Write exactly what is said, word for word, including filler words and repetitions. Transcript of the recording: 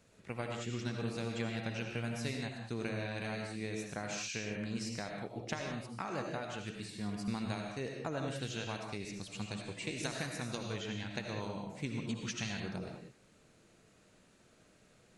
prowadzić różnego rodzaju działania także prewencyjne, które realizuje Straż Miejska, pouczając, ale także wypisując mandaty, ale myślę, że łatwiej jest posprzątać po psie i zachęcam do obejrzenia tego filmu i puszczenia go dalej.